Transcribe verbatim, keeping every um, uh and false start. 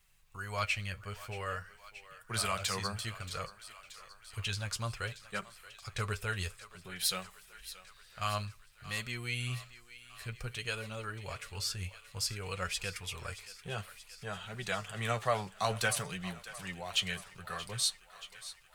rewatching it before. What is it? Uh, October. Season two comes out, which is next month, right? Yep. October thirtieth. I believe so. Um, maybe we could put together another rewatch. We'll see. We'll see what our schedules are like. Yeah, yeah, I'd be down. I mean, I'll probably, I'll definitely be rewatching it regardless.